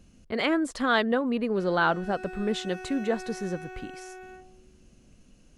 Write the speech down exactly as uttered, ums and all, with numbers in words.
In Anne's time, no meeting was allowed without the permission of two justices of the peace.